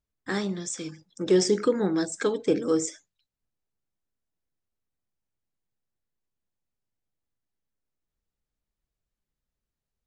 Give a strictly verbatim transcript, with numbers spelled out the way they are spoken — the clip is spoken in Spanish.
Ay, no sé, yo soy como más cautelosa.